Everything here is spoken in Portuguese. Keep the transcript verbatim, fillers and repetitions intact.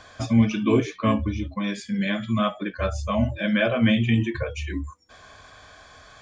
máximo de dois campos de conhecimento na aplicação é meramente indicativo.